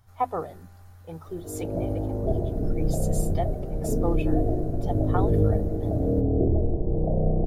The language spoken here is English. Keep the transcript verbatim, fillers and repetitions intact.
Heparin include significantly increased systemic exposure to palifermin.